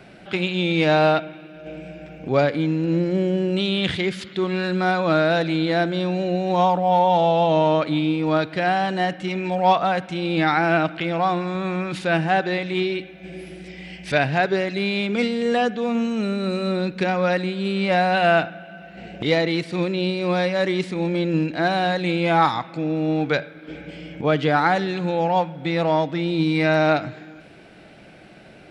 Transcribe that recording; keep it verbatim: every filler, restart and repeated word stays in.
وإني خفت الموالي من ورائي وكانت امرأتي عاقرا فهب لي فهب لي من لدنك وليا يرثني ويرث من آل يعقوب واجعله رب رضيا.